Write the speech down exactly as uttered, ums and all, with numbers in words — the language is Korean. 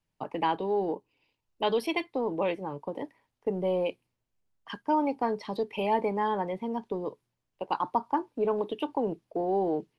같아. 나도 나도 시댁도 멀진 않거든. 근데 가까우니깐 '자주 뵈야 되나.'라는 생각도 약간 압박감 이런 것도 쪼끔 있고